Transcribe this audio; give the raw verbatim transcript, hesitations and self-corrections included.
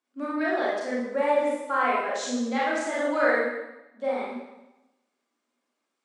Marilla turned red as fire, but she never said a word then.